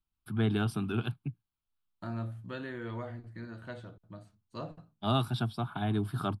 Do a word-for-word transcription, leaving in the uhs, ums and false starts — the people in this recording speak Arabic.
في بالي اصلا دلوقتي. انا في بالي واحد كده خشب مثلا، صح؟ اه خشب صح عادي، وفي خرطوم